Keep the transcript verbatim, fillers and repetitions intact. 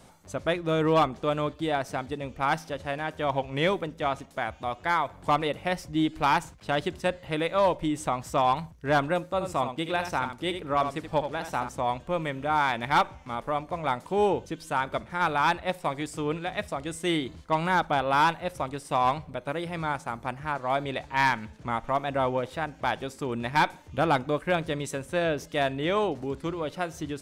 สเปคโดยรวมตัว Nokia สาม เจ็ดหนึ่ง Plus จะใช้หน้าจอหกนิ้วเป็นจอสิบแปดต่อเก้าความละเอียด เอช ดี Plus ใช้ชิปเซ็ต Helio พี สองสิบสอง แรมเริ่มต้นสองกิกะไบต์และสามกิกะไบต์ รอม สิบหกและสามสิบสองเพิ่มเมมได้นะครับมาพร้อมกล้องหลังคู่สิบสามกับห้าล้าน เอฟ สองจุดศูนย์ และ เอฟ สองจุดสี่ กล้องหน้าแปดล้าน เอฟ สองจุดสอง แบตเตอรี่ให้มา สามพันห้าร้อย มิลลิแอมป์มาพร้อม Android เวอร์ชัน แปดจุดศูนย์ นะครับด้านหลังตัวเครื่องจะมีเซ็นเซอร์สแกนนิ้ว Bluetooth เวอร์ชัน สี่จุด